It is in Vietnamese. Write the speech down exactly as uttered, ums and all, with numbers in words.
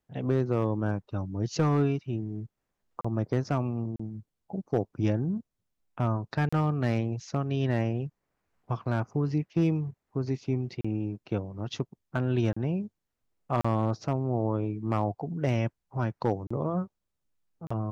Hay bây giờ mà kiểu mới chơi thì có mấy cái dòng cũng phổ biến ở Canon này, Sony này, hoặc là Fujifilm. Fujifilm thì kiểu nó chụp ăn liền ấy, ờ, xong rồi màu cũng đẹp, hoài cổ nữa. Ờ,